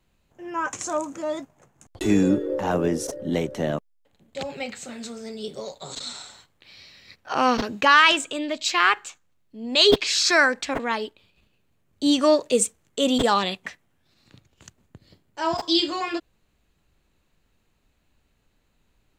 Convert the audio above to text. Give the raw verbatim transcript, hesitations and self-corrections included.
Not so good. Two hours later. Don't make friends with an eagle. Ugh. Uh, guys in the chat, make sure to write, eagle is idiotic. Oh, eagle in the